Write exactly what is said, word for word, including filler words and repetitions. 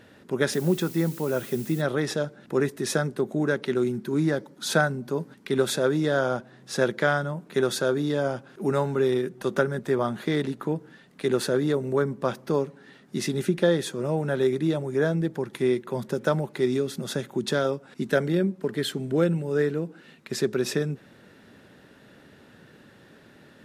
porque hace mucho tiempo la Argentina reza por este santo cura que lo intuía santo, que lo sabía cercano, que lo sabía un hombre totalmente evangélico, que lo sabía un buen pastor, y significa eso, ¿no? Una alegría muy grande porque constatamos que Dios nos ha escuchado y también porque es un buen modelo que se presenta